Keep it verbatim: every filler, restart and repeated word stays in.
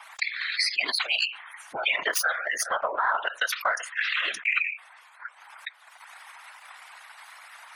excuse me, nudism is not allowed at this party.